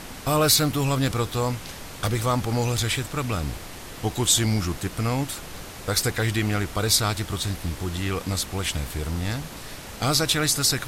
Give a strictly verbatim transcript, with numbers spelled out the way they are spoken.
Ale jsem tu hlavně proto, abych vám pomohl řešit problém. Pokud si můžu tipnout, tak jste každý měli padesát procent podíl na společné firmě a začali jste se